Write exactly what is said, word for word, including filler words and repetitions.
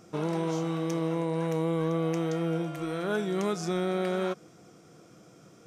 أيها